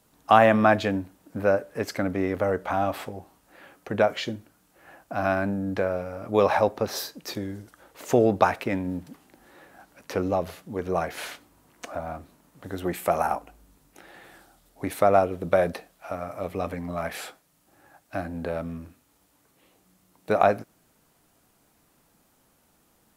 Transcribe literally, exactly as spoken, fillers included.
I imagine that it's going to be a very powerful production, and uh, will help us to fall back in to love with life, uh, because we fell out. We fell out of the bed uh, of loving life, and um, I,